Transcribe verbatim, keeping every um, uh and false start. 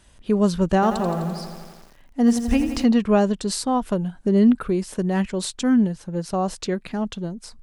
He was without arms, and his paint tended rather to soften than increase the natural sternness of his austere countenance.